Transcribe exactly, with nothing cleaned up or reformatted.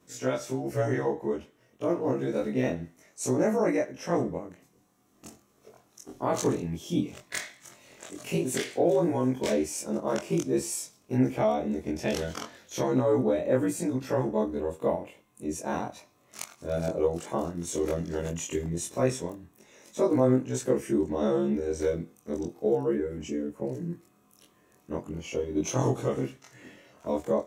Stressful, very awkward. Don't want to do that again. So whenever I get the travel bug, I put it in here. It keeps it all in one place, and I keep this in the car, in the container, so I know where every single travel bug that I've got is at, uh, at all times, so I don't manage to misplace one. So at the moment, just got a few of my own. There's a little Oreo geocoin. Not going to show you the travel code. I've got